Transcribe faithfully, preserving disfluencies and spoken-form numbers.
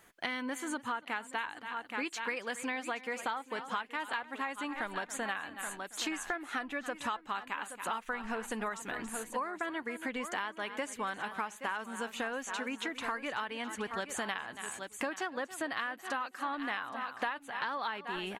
And this is a podcast ad. Reach great listeners like yourself with podcast advertising from Libsyn Ads. Choose from hundreds of top podcasts offering host endorsements, or run a reproduced ad like this one across thousands of shows to reach your target audience with Libsyn Ads. Go to libsyn ads dot com now. That's L I B